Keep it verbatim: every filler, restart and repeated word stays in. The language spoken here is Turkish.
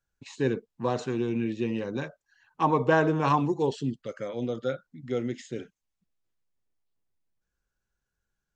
İsterim. Varsa öyle önereceğin yerler. Ama Berlin ve Hamburg olsun mutlaka. Onları da görmek isterim.